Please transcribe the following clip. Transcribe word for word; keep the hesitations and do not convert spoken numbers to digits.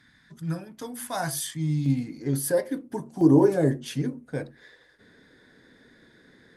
Não tão fácil. E eu, será que procurou em artigo, cara?